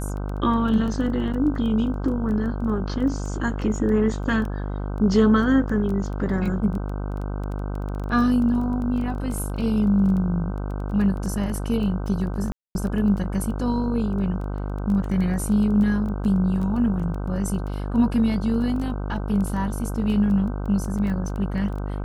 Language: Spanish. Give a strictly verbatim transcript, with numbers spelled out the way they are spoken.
Hola Sara, bien, ¿y tú? Buenas noches. ¿A qué se debe esta llamada tan inesperada? Ay, no, mira, pues, em, bueno, tú sabes que, que yo pues me gusta preguntar casi todo y bueno, como tener así una opinión, o bueno, puedo decir, como que me ayuden a, a pensar si estoy bien o no, no sé si me hago explicar.